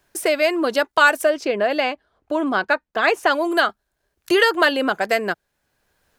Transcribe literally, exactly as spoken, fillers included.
Seven म्हजें parcel शेणयलें पूण म्हाका कांयच सांगुंक ना. तिडक मारली म्हाका तेन्ना.